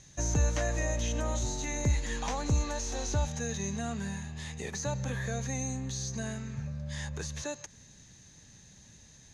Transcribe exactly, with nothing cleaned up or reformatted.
Se ve věčnosti, honíme se za vteřinami, jak za prchavým snem, bez před